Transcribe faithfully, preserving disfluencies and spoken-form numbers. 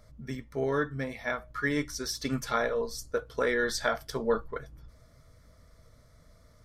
The board may have pre-existing tiles that players have to work with.